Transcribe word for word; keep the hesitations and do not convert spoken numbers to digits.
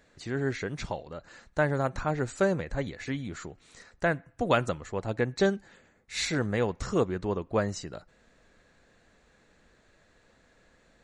其实是神丑的，但是呢，它是非美，它也是艺术。但不管怎么说，它跟真是没有特别多的关系的。